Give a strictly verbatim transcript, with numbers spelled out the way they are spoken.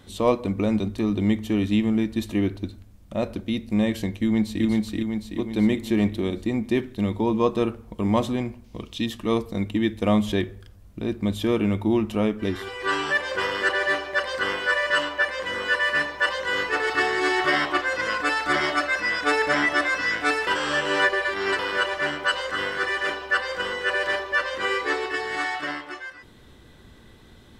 Salt and blend until the mixture is evenly distributed. Add the beaten eggs and cumin seeds. Put the mixture into a tin dipped in a cold water or muslin or cheesecloth and give it a round shape. Let it mature in a cool, dry place.